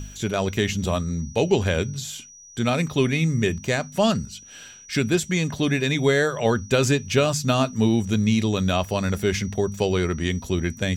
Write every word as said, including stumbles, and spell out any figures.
Listed allocations on Bogleheads do not include any mid-cap funds. Should this be included anywhere, or does it just not move the needle enough on an efficient portfolio to be included? Thank you.